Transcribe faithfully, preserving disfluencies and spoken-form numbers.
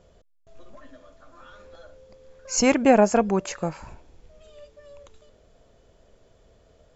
сербия разработчиков